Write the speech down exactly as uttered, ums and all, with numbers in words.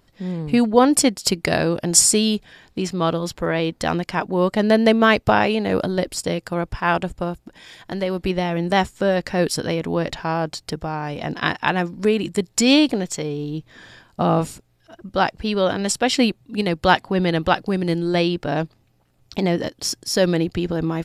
mm. who wanted to go and see these models parade down the catwalk, and then they might buy, you know, a lipstick or a powder puff, and they would be there in their fur coats that they had worked hard to buy. And I, and I really, the dignity of black people, and especially, you know, black women and black women in labor, you know, that so many people in my